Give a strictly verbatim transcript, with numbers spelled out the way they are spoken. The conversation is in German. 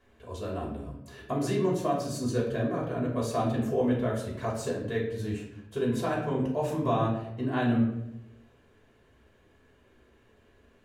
auseinander. Am siebenundzwanzigsten September hatte eine Passantin vormittags die Katze entdeckt, die sich zu dem Zeitpunkt offenbar in einem